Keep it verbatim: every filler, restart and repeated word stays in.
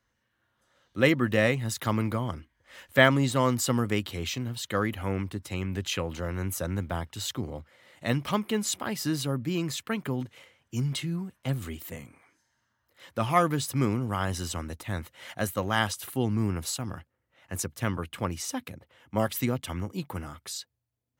Labor Day has come and gone. Families on summer vacation have scurried home to tame the children and send them back to school, and pumpkin spices are being sprinkled into everything. The harvest moon rises on the tenth as the last full moon of summer, and September twenty-second marks the autumnal equinox.